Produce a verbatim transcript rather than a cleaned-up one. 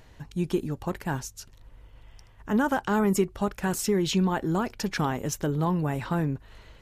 you get your podcasts. Another R N Z podcast series you might like to try is The Long Way Home.